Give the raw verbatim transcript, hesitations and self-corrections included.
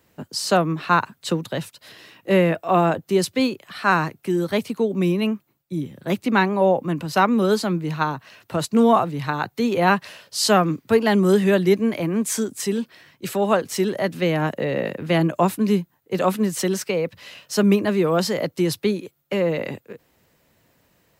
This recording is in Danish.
som har togdrift. Øh, og D S B har givet rigtig god mening i rigtig mange år, men på samme måde som vi har PostNord og vi har D R, som på en eller anden måde hører lidt en anden tid til i forhold til at være, øh, være en offentlig, et offentligt selskab, så mener vi også, at D S B øh,